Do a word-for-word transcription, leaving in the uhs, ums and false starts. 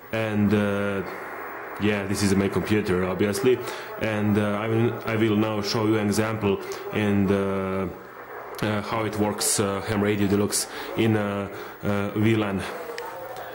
And uh, yeah, this is my computer, obviously, and uh, I will I will now show you an example in the uh, how it works uh, Ham Radio Deluxe in uh, uh, V LAN.